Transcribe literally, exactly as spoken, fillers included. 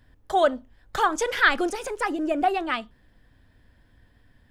คุณของฉันหายคุณจะให้ฉันใจเย็นๆได้ยังไง